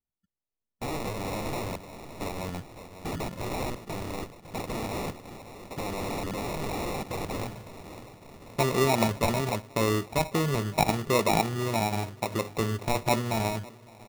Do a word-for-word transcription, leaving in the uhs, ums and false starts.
Tôi nghĩ là mình sẽ nên học từ các cái nền tảng cơ bản như là tập lập trình Python nè,